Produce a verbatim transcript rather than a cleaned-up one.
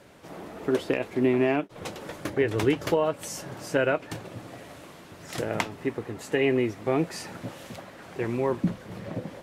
First afternoon out. We have the leak cloths set up so people can stay in these bunks. They're more